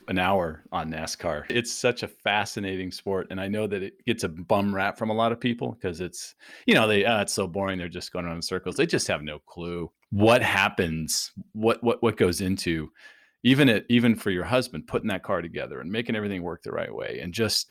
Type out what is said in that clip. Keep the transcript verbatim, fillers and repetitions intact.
an hour on NASCAR. It's such a fascinating sport. And I know that it gets a bum rap from a lot of people because it's, you know, they, uh, it's so boring. They're just going around in circles. They just have no clue what happens, what, what, what goes into even it, even for your husband, putting that car together and making everything work the right way. And just